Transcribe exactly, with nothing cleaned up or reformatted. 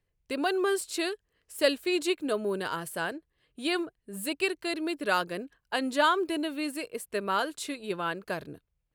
تِمَن منٛز چھِ سلفیجٕک نموٗنہٕ آسان یِم ذکر کٔرمٕتۍ راگن انجام دِنہٕ وِزِ استعمال چھِ یِوان کرنہٕ۔